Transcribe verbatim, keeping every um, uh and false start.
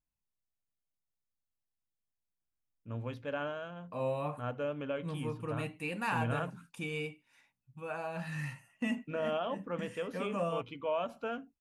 Não vou esperar Ó, nada melhor não que vou isso, tá? prometer nada, Combinado? porque ah, Não, prometeu eu sim. Falou que gosto. gosta.